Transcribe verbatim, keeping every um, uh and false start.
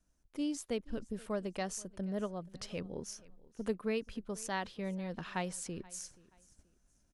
These they put before the guests at the middle of the tables, for the great people sat here near the high seats.